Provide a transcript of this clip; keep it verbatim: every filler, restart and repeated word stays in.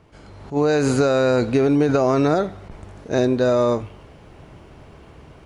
who has uh, given me the honor, and uh,